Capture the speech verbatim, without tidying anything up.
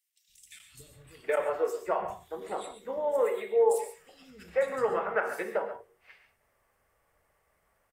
내가 봐서 야 영탁 너 이거 샘플로만 하면 안 된다고.